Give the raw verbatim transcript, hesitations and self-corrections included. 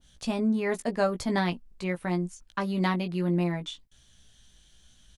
Ten years ago tonight, dear friends, I united you in marriage.